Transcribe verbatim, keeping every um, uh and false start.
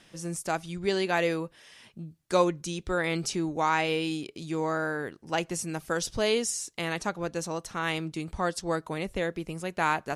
and stuff, you really got to go deeper into why you're like this in the first place. And I talk about this all the time, doing parts work, going to therapy, things like that. That's